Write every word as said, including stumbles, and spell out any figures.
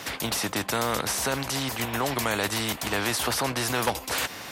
Il s'est éteint samedi d'une longue maladie. Il avait soixante-dix-neuf ans.